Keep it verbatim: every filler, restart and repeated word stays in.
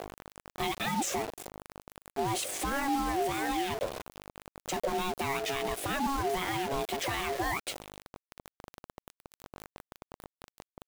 An answer was far more valuable to promote their agenda, far more valuable to try to hurt